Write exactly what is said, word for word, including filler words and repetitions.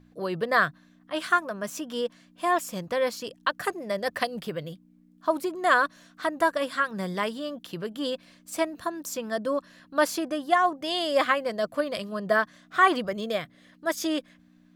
ꯑꯣꯏꯕꯅ ꯑꯩꯍꯥꯛꯅ ꯃꯁꯤꯒꯤ ꯍꯦꯜꯊ ꯁꯦꯟꯇꯔ ꯑꯁꯤ ꯑꯈꯟꯅꯅ ꯈꯟꯈꯤꯕꯅꯤ ꯫ ꯍꯧꯖꯤꯛꯅ ꯍꯟꯗꯛ ꯑꯩꯍꯥꯛꯅ ꯂꯥꯢꯌꯦꯡꯈꯤꯕꯒꯤ ꯁꯦꯟꯐꯝꯁꯤꯡ ꯑꯗꯨ ꯃꯁꯤꯗ ꯌꯥꯎꯗꯦ ꯍꯥꯏꯅ ꯅꯈꯣꯏꯅ ꯑꯩꯉꯣꯟꯗ ꯍꯥꯏꯔꯤꯕꯅꯤꯅꯦ ? ꯃꯁꯤ